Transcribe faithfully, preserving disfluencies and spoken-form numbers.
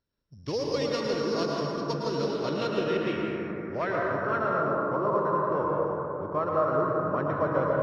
దోపిడీ దొంగలు ఆ చుట్టుపక్కల అల్లర్లు రేపి వాళ్ళ దుకాణాలను కొల్లగొట్టడంతో దుకాణదారులు మండిపడ్డారు.